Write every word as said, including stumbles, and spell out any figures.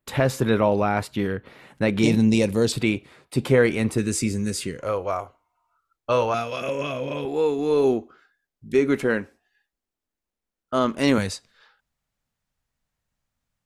tested it all last year. That gave them the adversity to carry into the season this year. Oh, wow. Oh, wow, whoa, whoa, whoa, whoa, whoa. Big return. Um. Anyways.